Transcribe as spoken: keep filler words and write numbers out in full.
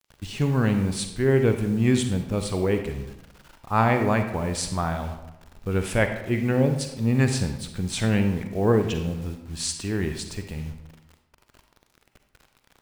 Humoring the spirit of amusement thus awakened, I likewise smile, but affect ignorance and innocence concerning the origin of the mysterious ticking.